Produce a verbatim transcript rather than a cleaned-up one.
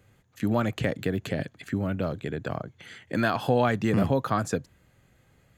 If you want a cat, get a cat. If you want a dog, get a dog. And that whole idea, mm. that whole concept